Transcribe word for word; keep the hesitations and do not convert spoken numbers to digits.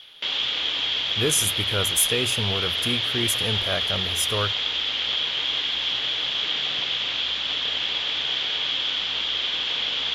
This is because the station would have decreased impact on the historic